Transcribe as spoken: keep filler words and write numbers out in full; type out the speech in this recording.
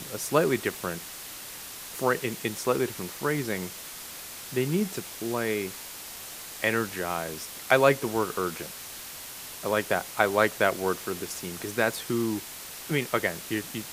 a slightly different, in, in slightly different phrasing, they need to play energized. I like the word urgent. I like that. I like that word for this team because that's who. I mean, again, you, you,